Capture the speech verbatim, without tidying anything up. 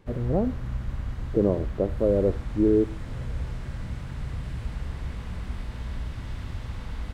Oder? Genau, das war ja das Spiel.